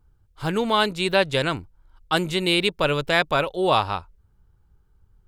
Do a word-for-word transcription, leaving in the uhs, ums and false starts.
हनुमान जी दा जनम अंजनेरी पर्बतै पर होआ हा।